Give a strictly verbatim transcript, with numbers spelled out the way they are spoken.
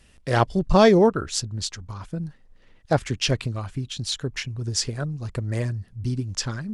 "Apple pie order," said Mister Boffin, after checking off each inscription with his hand like a man beating time.